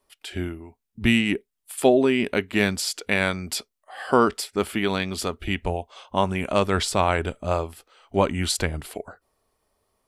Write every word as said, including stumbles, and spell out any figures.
to be fully against and hurt the feelings of people on the other side of what you stand for.